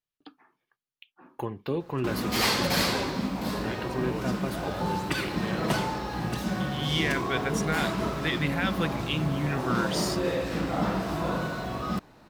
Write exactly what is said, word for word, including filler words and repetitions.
Contó con la siguiente carrera, un récord de etapas como el primero. Yeah, but that's not. They, they have like an in-universe